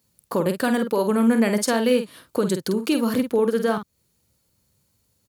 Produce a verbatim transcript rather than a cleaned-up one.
கொடைக்கானல் போகணும்னு நினைச்சாலே கொஞ்சம் தூக்கி வாரி போடுதுதான்.